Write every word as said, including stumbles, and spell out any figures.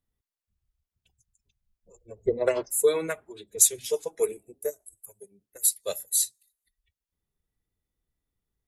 En general, fue una publicación poco política y con ventas bajas.